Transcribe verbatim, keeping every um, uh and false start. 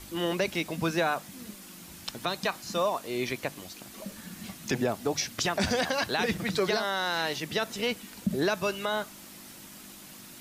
mon deck est composé à vingt cartes sorts et j'ai quatre monstres. C'est bien. Donc je suis bien, bien. Là, j'ai bien, bien tiré la bonne main.